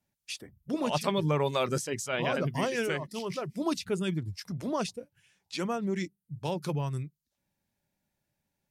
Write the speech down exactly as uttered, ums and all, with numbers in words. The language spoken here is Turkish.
İşte bu maçı... Atamadılar onlar da seksen yani. Aynen, aynen atamadılar. Bu maçı kazanabilirdin. Çünkü bu maçta Jamal Murray balkabağının